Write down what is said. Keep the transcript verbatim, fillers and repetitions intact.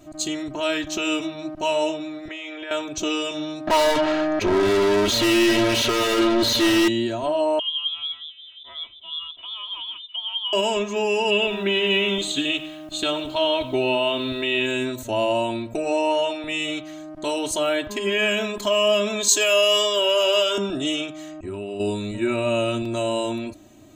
金牌珍宝，明亮珍宝，诸行神息啊！若明星，向他冠冕放光明，都在天堂享安宁，永远能。